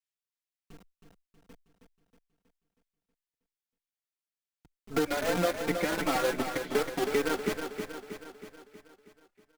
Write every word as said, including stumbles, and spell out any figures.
بما انك بتتكلم على المكشف وكده،